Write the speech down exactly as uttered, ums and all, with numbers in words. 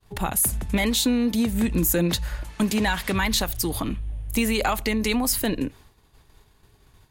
Menschen, die wütend sind und die nach Gemeinschaft suchen, die sie auf den Demos finden.